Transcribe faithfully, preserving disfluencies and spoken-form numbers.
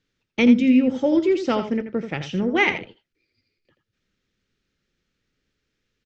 And do you hold yourself in a professional way?